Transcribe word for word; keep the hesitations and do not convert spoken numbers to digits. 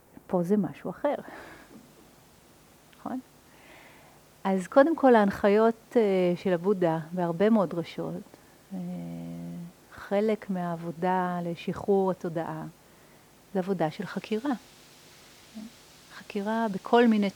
פה זה משהו אחר. נכון? אז קודם כל ההנחיות של הבודה בהרבה מאוד דרשות, חלק מהעבודה לשחרור התודעה, זה עבודה של חקירה. חקירה בכל מיני